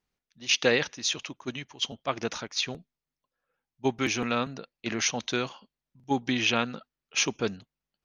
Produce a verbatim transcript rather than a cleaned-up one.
Lichtaert est surtout connu pour son parc d'attractions Bobbejaanland et le chanteur Bobbejaan Schoppen.